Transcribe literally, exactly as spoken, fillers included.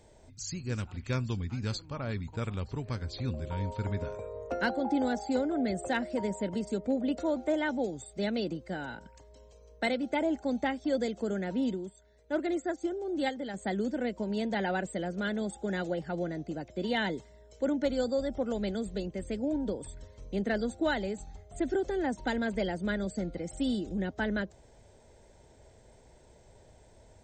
sigan aplicando medidas para evitar la propagación de la enfermedad. A continuación, un mensaje de servicio público de La Voz de América. Para evitar el contagio del coronavirus, la Organización Mundial de la Salud recomienda lavarse las manos con agua y jabón antibacterial por un periodo de por lo menos veinte segundos, mientras los cuales se frotan las palmas de las manos entre sí, una palma